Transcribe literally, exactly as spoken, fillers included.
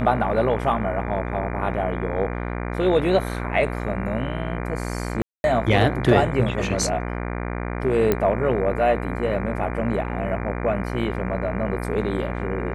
把脑袋露上面，然后啪啪啪这样游，所以我觉得海可能它咸啊或者不干净什么的，对，导致我在底下也没法睁眼，然后换气什么的，弄得嘴里也是